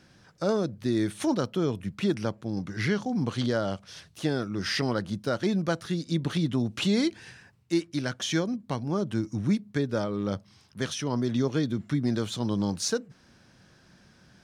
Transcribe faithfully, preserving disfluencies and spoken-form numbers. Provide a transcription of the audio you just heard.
Un des fondateurs du Pied de la Pompe, Jérôme Briard, tient le chant, la guitare et une batterie hybride au pied et il actionne pas moins de huit pédales. Version améliorée depuis mille neuf cent quatre-vingt-dix-sept.